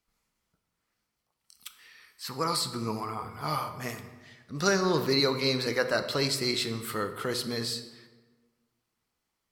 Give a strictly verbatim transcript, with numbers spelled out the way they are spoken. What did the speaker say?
So what else has been going on? Oh, man. I'm playing little video games. I got that PlayStation for Christmas.